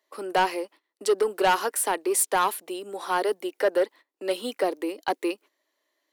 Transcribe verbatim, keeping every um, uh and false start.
ਹੁੰਦਾ ਹੈ ਜਦੋਂ ਗ੍ਰਾਹਕ ਸਾਡੇ ਸਟਾਫ ਦੀ ਮੁਹਾਰਤ ਦੀ ਕਦਰ ਨਹੀਂ ਕਰਦੇ ਅਤੇ